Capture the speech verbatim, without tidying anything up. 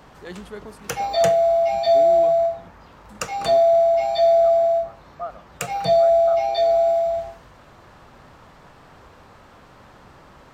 E a gente vai conseguir escalar de boa. Mano,